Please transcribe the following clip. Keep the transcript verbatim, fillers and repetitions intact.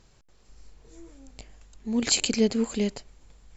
мультики для двух лет